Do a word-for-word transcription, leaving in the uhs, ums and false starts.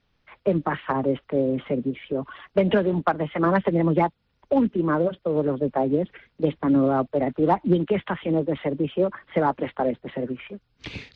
en pasar este servicio. Dentro de un par de semanas tendremos ya ultimados todos los detalles de esta nueva operativa y en qué estaciones de servicio se va a prestar este servicio.